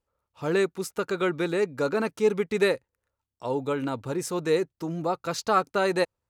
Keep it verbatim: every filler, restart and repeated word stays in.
ಹಳೆ ಪುಸ್ತಕಗಳ್ ಬೆಲೆ ಗಗನಕ್ಕೇರ್ಬಿಟಿದೆ. ಅವ್ಗಳ್ನ ಭರಿಸೋದೇ ತುಂಬಾ ಕಷ್ಟ ಆಗ್ತಾ ಇದೆ.